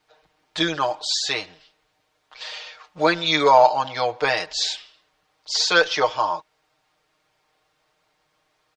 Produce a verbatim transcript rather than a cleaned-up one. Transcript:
do not sin. When you are on your beds, search your heart.